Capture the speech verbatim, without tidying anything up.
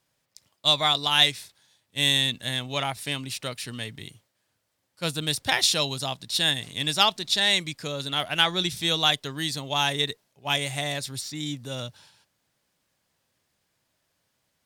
of our life and, and what our family structure may be. Because the Miss Pat show was off the chain. And it's off the chain because, and I, and I really feel like the reason why it why it has received the